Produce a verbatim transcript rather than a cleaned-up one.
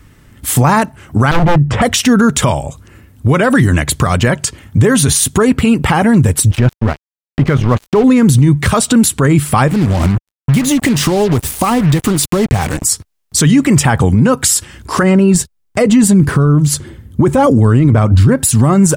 Flat, rounded, textured, or tall. Whatever your next project, there's a spray paint pattern that's just right. Because Rust-Oleum's new Custom Spray five in one gives you control with five different spray patterns. So you can tackle nooks, crannies, edges, and curves without worrying about drips, runs,